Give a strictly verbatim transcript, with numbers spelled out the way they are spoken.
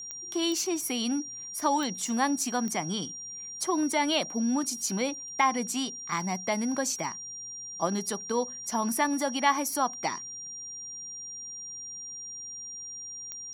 K 실세인 서울중앙지검장이 총장의 복무 지침을 따르지 않았다는 것이다. 어느 쪽도 정상적이라 할 수 없다.